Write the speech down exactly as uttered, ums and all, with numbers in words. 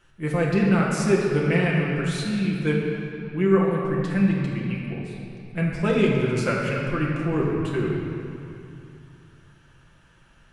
If I did not sit, the man would perceive that we were only pretending to be equals, and playing the deception pretty poorly too.